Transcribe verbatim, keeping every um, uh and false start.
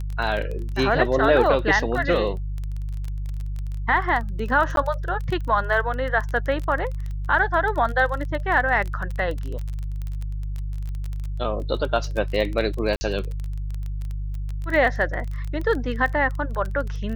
আর দীঘা তাহলে বললে চলো, ওটাও কি প্ল্যান সমুদ্র? করি। হ্যাঁ হ্যাঁ, দীঘাও সমুদ্র, ঠিক মন্দারমণির রাস্তাতেই পড়ে। আরো ধরো মন্দারমণি থেকে আরো এক ঘন্টা এগিয়ে। ও, তত কাছাকাছি একবারে ঘুরে আসা যাবে। ঘুরে আসা যায়। কিন্তু দীঘাটা এখন বড্ড ঘিন